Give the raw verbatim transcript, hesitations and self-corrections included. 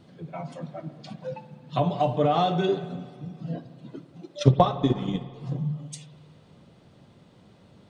हम अपराध छुपाते नहीं हैं,